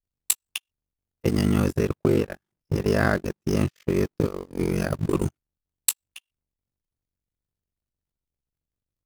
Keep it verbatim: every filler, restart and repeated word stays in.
Enyonyozi erikwera eri ahagati y'enshweta ya buru.